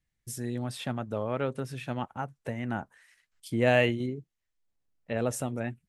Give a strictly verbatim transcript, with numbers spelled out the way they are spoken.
E uma se chama Dora, outra se chama Atena. Que aí, elas também.